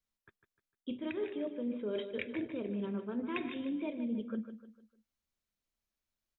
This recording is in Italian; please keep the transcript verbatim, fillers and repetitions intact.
I prodotti open source determinano vantaggi in termini di conoscenza